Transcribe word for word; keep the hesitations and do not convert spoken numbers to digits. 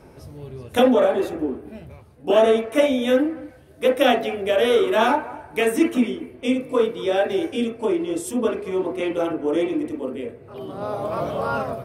kan bora da shigo borai kanyan ga kajin gare ira ga zikiri irkoi diyane irkoi ne subar kiyo makai da han borai ne ngiti borbe